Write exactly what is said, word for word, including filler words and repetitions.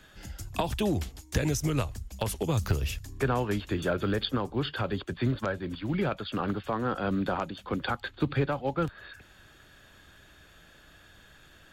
Auch du, Dennis Müller aus Oberkirch. Genau richtig. Also letzten August hatte ich, beziehungsweise im Juli hat es schon angefangen, ähm, da hatte ich Kontakt zu Peter Rogge.